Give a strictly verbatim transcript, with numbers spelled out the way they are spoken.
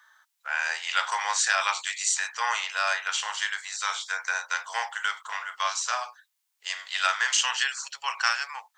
Ben, il a commencé à l'âge de dix-sept ans, il a, il a changé le visage d'un d'un- d'un grand club comme le Barça, et il a même changé le football carrément.